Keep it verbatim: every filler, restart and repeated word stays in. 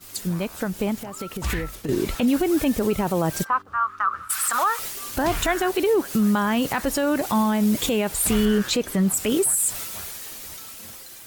Nick from Fantastic History of Food, and you wouldn't think that we'd have a lot to talk about that was similar, but turns out we do. My episode on K F C Chicks in Space